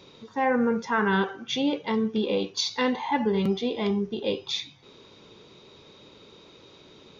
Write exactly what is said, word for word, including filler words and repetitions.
Ferrara-Montana G m B H and Hebling G m B H.